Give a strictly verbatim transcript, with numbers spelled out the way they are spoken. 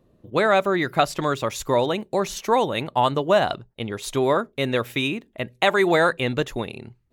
wherever your customers are scrolling or strolling on the web, in your store, in their feed, and everywhere in between.